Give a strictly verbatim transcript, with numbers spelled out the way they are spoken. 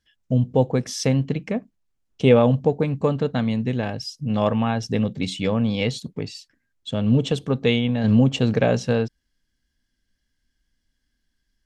un poco excéntrica, que va un poco en contra también de las normas de nutrición y esto, pues son muchas proteínas, muchas grasas.